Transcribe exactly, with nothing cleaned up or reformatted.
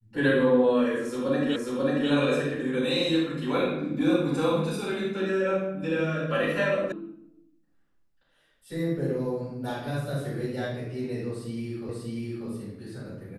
Pero como eh, se supone que, se supone que es la relación que tuvieron ellos, porque igual yo no he escuchado mucho sobre la historia de la, de la pareja de, de- Sí, pero acá hasta se ve ya que tiene dos hijos y empiezan a tener